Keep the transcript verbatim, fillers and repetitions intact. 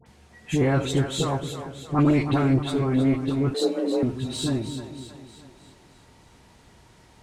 She asked herself how many times do I need to listen to sing.